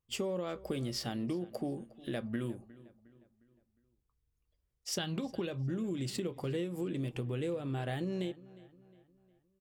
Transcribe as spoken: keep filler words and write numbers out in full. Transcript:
chora kwenye sanduku la bluu. Sanduku la bluu lisilokolevu limetobolewa mara nne